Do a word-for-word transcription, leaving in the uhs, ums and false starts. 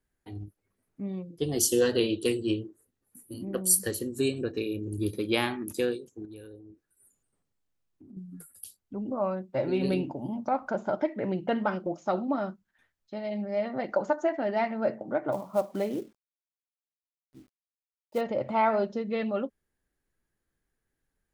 Ừ. Chứ ngày xưa thì chơi gì, lúc Ừ. thời sinh viên rồi thì mình nhiều thời gian mình chơi, còn giờ Ừ. Đúng rồi, tại vì mình cái- cũng có cơ- sở thích để mình cân bằng cuộc sống mà, cho nên thế vậy cậu sắp xếp thời gian như vậy cũng rất là hợp lý. Chơi thể thao rồi chơi game một lúc